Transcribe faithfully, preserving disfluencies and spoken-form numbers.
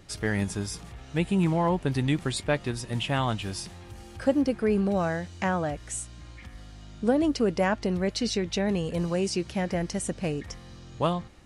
experiences, making you more open to new perspectives and challenges. Couldn't agree more, Alex. Learning to adapt enriches your journey in ways you can't anticipate. Well,